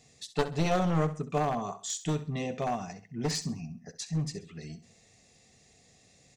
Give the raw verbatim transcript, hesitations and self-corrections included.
The owner of the bar stood nearby, listening attentively.